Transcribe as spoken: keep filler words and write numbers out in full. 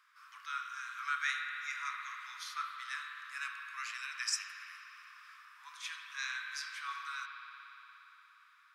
Burada Ömer Bey İHA grubu olsa bile yine bu projelere destek veriyor. Onun için bizim şu anda